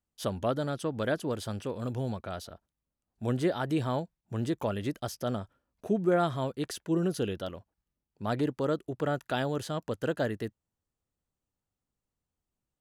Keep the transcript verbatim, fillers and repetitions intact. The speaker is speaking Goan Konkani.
संपादनाचो बऱ्याच वर्सांचो अणभव म्हाका आसा. म्हणजे आदीं हांव, म्हणजे कॉलेजींत आसताना, खूब वेळा हांव एक स्पुर्ण चलयतालों. मागीर परत उपरांत कांय वर्सां पत्रकारितेंत